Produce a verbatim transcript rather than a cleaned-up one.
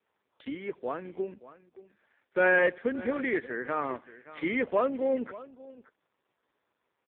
齐桓公。在春秋历史上，齐桓公